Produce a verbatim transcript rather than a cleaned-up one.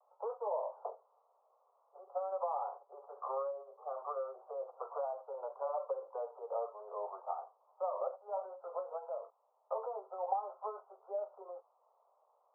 Football. You turn them on. It's a great temporary fix for cracks in the cup, but it does get ugly over time. So let's see how this great one goes. Okay, so my first suggestion is